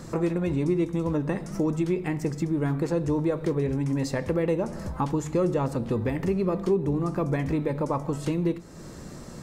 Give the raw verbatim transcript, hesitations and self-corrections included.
Variant में ये भी देखने को मिलता है four G B and six G B RAM के साथ, जो भी आपके बजट रेंज में सेट बैठेगा आप उसके और जा सकते हो। बैटरी की बात करूँ, दोनों का बैटरी बैकअप आपको सेम देख